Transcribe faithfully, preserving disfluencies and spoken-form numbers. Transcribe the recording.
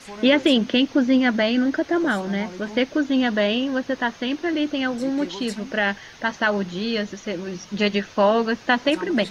E assim, quem cozinha bem nunca tá mal, né? Se você cozinha bem, você tá sempre ali, tem algum motivo pra passar o dia, se você, o dia de folga, você tá sempre bem.